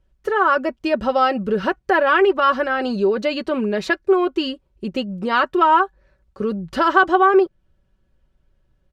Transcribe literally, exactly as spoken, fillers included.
अत्र आगत्य भवान् बृहत्तराणि वाहनानि योजयितुं न शक्नोति इति ज्ञात्वा क्रुद्धः भवामि।